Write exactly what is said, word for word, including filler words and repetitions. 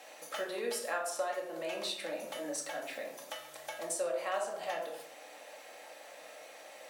produced outside of the mainstream in this country. And so it hasn't had to